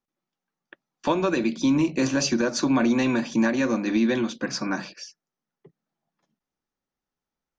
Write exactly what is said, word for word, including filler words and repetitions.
Fondo de Bikini es la ciudad submarina imaginaria donde viven los personajes.